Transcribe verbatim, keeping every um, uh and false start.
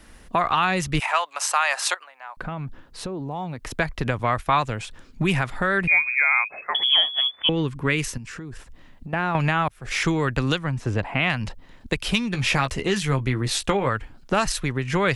Our eyes beheld Messiah certainly now come, so long expected of our fathers. We have heard full of grace and truth. Now, now, for sure, deliverance is at hand. The kingdom shall to Israel be restored. Thus we rejoice.